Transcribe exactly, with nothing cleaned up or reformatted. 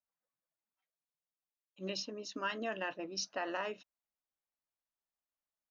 En ese mismo año la revista Life